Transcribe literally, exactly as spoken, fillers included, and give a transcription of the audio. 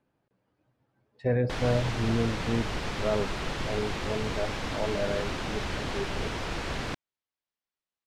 Teresa, Mildred, Ralph, and Rhonda all arrive with the baby.